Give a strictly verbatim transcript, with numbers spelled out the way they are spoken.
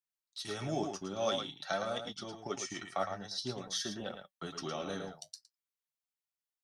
节目主要以台湾一周过去发生的新闻事件为主要内容。